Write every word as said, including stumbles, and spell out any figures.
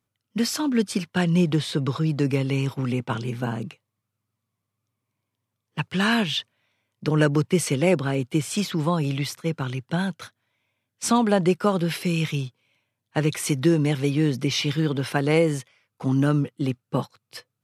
ne semble-t-il pas né de ce bruit de galets roulés par les vagues? La plage, dont la beauté célèbre a été si souvent illustrée par les peintres, semble un décor de féerie, avec ses deux merveilleuses déchirures de falaises qu'on nomme les portes.